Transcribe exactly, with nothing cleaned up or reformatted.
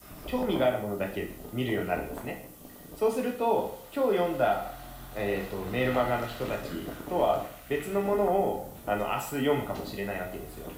興味があるものだけ見るようになるんですね。そうすると今日読んだ、えー、とメールマガの人たちとは別のものをあの明日読むかもしれないわけですよ。